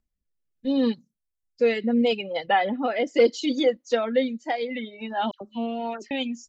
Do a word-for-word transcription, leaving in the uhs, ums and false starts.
嗯，对，他们那个年代，然后 S.H.E、Jolin、蔡依林，然后他 Twins。